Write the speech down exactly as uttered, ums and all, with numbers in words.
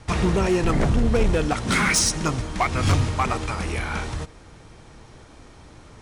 Patunayan ang tunay na lakas ng pananampalataya.